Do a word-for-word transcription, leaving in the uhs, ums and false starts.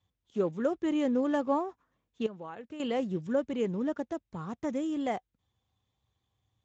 எவ்ளோ பெரிய நூலகம்! என் வாழ்க்கையில இவ்ளோ பெரிய நூலகத்த பார்த்ததே இல்ல.